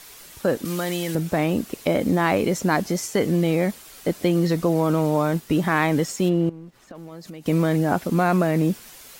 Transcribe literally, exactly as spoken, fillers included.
put money in the bank at night. It's not just sitting there, that things are going on behind the scenes. Someone's making money off of my money.